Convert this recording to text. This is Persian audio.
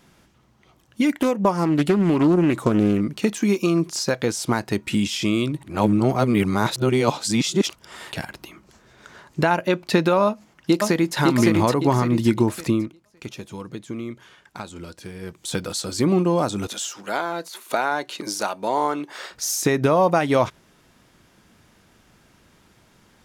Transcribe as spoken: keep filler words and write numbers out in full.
یک دور با همدیگه مرور میکنیم که توی این سه قسمت پیشین نوع نیرمحضوری آزیشش کردیم. در ابتدا یک سری تمرین ها رو با هم دیگه گفتیم که چطور بتونیم عضلات صدا سازیمون رو، عضلات صورت، فک، زبان، صدا و یا